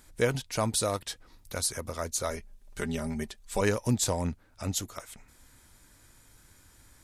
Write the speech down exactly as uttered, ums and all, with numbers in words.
während Trump sagt, dass er bereit sei, Pjöngjang mit Feuer und Zorn anzugreifen.